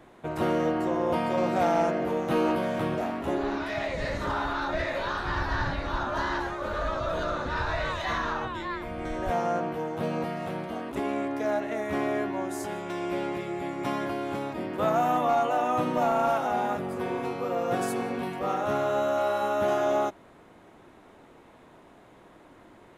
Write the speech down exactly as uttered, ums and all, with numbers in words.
Kekokohanmu tak punya pikiranmu, matikan emosi, bawa lemah aku bersumpah.